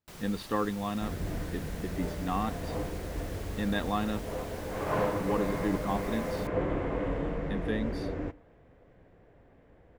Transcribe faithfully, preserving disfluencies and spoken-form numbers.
in the starting lineup? If, if he's not in that lineup, what does it do to confidence and things?